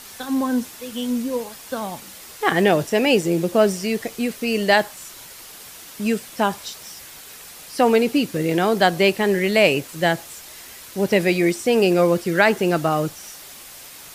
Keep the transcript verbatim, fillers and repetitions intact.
someone singing your song. Yeah, no, it's amazing because you you feel that you've touched so many people, you know, that they can relate, that whatever you're singing or what you're writing about